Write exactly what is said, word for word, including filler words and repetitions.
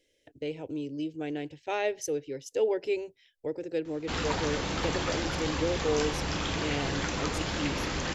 They helped me leave my nine to five. So if you're still working, work with a good mortgage broker, get them to understand your goals and execute